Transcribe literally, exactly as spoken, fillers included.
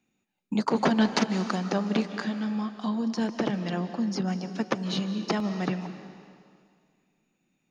Ni koko natumiwe Uganda muri Kanama aho nzataramira abakunzi banjye mfatanyije n'ibyamamare mu